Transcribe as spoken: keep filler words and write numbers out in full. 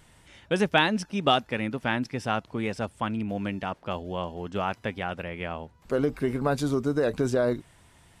वैसे फैंस की बात करें तो फैंस के साथ कोई ऐसा फनी मोमेंट आपका हुआ हो जो आज तक याद रह गया हो? पहले क्रिकेट मैचेस होते थे, एक्टर्स जाए